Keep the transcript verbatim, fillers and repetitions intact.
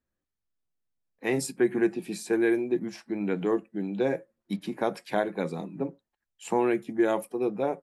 En spekülatif hisselerinde üç günde, dört günde iki kat kar kazandım. Sonraki bir haftada da